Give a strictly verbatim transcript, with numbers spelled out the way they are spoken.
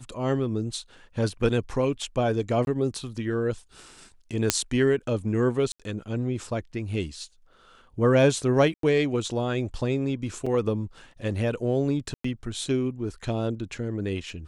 armaments has been approached by the governments of the earth in a spirit of nervous and unreflecting haste, whereas the right way was lying plainly before them and had only to be pursued with calm determination.